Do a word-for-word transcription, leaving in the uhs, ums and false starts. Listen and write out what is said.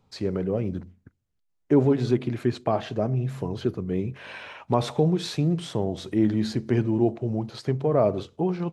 Se é melhor ainda. Eu vou dizer que ele fez parte da minha infância também, mas como os Simpsons, ele se perdurou por muitas temporadas. Hoje eu